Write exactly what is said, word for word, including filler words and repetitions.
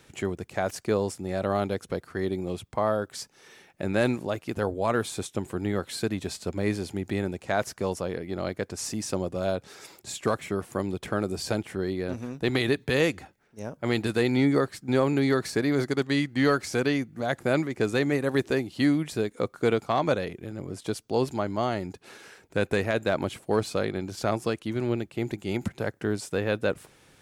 picture with the Catskills and the Adirondacks by creating those parks. And then, like, their water system for New York City just amazes me. Being in the Catskills, I you know I got to see some of that structure from the turn of the century, and mm-hmm. they made it big. Yeah, I mean, did they New York know New York City was going to be New York City back then? Because they made everything huge that could accommodate, and it was just blows my mind that they had that much foresight. And it sounds like even when it came to game protectors, they had that